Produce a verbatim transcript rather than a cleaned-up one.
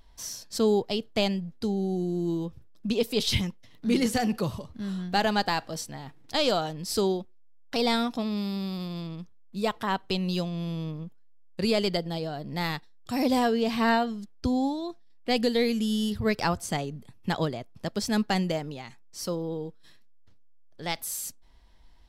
So, I tend to be efficient. Bilisan ko mm-hmm. para matapos na. Ayun. So, kailangan kong yakapin yung realidad na yon na, Carla, we have to regularly work outside na ulit. Tapos ng pandemya. So, let's